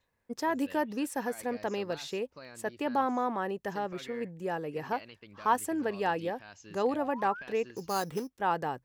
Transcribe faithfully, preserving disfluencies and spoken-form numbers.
पञ्चाधिक द्विसहस्रं तमे वर्षे सत्यभामा मानितः विश्वविद्यालयः हासन् वर्याय गौरव डॉक्टरेट् उपाधिं प्रादात्।